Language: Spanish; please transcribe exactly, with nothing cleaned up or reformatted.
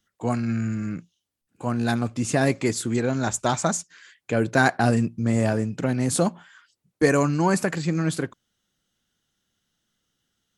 con, con la noticia de que subieron las tasas, que ahorita aden- me adentro en eso, pero no está creciendo nuestra